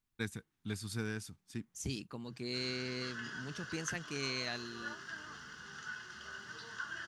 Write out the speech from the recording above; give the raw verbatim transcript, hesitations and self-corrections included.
Le, le sucede eso, sí. Sí, como que muchos piensan que al,